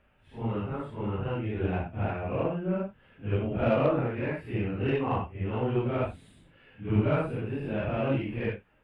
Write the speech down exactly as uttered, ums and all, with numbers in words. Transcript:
Ce qu'on entend, ce qu'on entend vient de la parole. Le mot parole en grec, c'est rhéma et non logos. Logos, ça veut dire c'est la parole écrite.